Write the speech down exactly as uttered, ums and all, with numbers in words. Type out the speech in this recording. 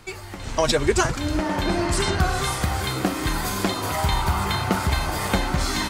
I want you to have a good time.